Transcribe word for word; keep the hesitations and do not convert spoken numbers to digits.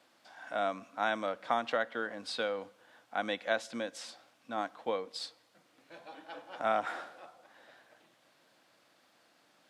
Um, I am a contractor, and so I make estimates, not quotes. Uh,